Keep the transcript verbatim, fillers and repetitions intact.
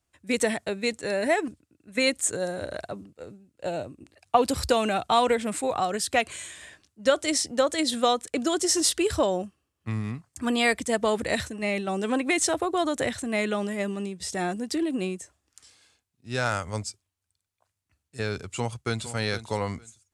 witte, wit, uh, hè, wit uh, uh, autochtone ouders en voorouders. Kijk, dat is, dat is wat... Ik bedoel, het is een spiegel. Mm-hmm. Wanneer ik het heb over de echte Nederlander. Want ik weet zelf ook wel dat de echte Nederlander helemaal niet bestaat. Natuurlijk niet. Ja, want uh, op sommige punten van je column